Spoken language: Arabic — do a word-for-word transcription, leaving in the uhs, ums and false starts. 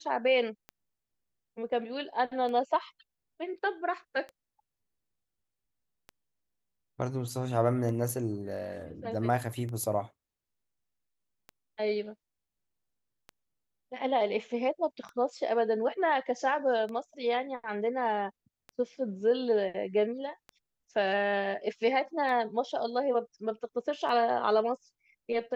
شعبان وكان بيقول انا نصحت وانت براحتك. برضه مصطفى شعبان من الناس اللي دمها خفيف بصراحة. ايوه. لا لا الافيهات ما بتخلصش ابدا، واحنا كشعب مصري يعني عندنا صفة ظل جميلة، فافيهاتنا ما شاء الله هي ما بت- ما بتقتصرش على على مصر، هي